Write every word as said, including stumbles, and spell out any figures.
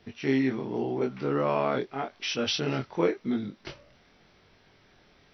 achievable with the right access and equipment.